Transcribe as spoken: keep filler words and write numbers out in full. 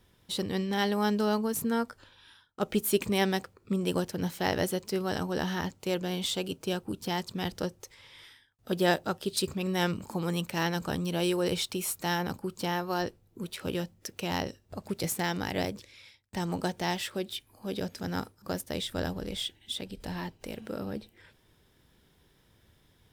önállóan dolgoznak. A piciknél meg mindig ott van a felvezető valahol a háttérben, és segíti a kutyát, mert ott ugye a kicsik még nem kommunikálnak annyira jól és tisztán a kutyával, úgyhogy ott kell a kutya számára egy támogatás, hogy, hogy ott van a gazda is valahol, és segít a háttérből, hogy